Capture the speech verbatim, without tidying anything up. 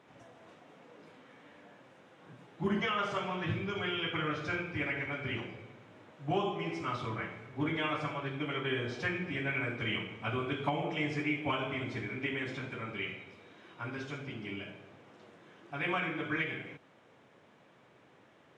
குருஞான சம்பந்த ஹிந்து மேல்நிலைப்பள்ளியோட ஸ்ட்ரென்த் எனக்கு என்ன தெரியும்? போத் மீன்ஸ் நான் சொல்றேன். குருஞான சம்பந்த ஹிந்து மேல்நிலைப்பள்ளியோட ஸ்ட்ரென்த் என்னன்னு எனக்கு தெரியும். அது வந்து கவுண்ட்லையும் சரி குவாலிட்டியும் சரி ரெண்டுமே ஸ்ட்ரென்த் என்ன தெரியும். அந்த ஸ்ட்ரென்த் இங்க இல்லை. அதே மாதிரி இந்த பிள்ளைங்க